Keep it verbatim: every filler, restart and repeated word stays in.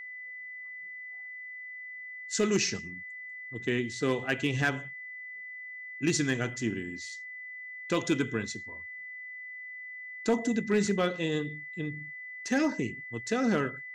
solution. Okay, so I can have listening activities, talk to the principal, talk to the principal and, and tell him or tell her